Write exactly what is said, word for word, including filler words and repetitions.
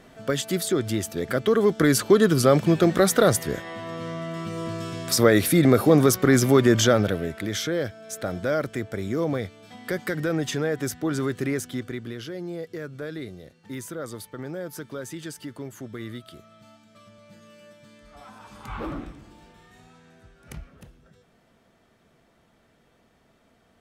почти все действие которого происходит в замкнутом пространстве. В своих фильмах он воспроизводит жанровые клише, стандарты, приемы, как когда начинает использовать резкие приближения и отдаления, и сразу вспоминаются классические кунг-фу боевики.